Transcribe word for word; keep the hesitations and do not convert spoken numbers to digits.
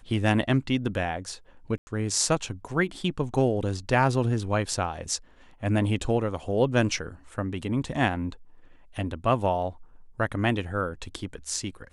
He then emptied the bags, which raised such a great heap of gold as dazzled his wife's eyes, and then he told her the whole adventure from beginning to end, and above all, recommended her to keep it secret.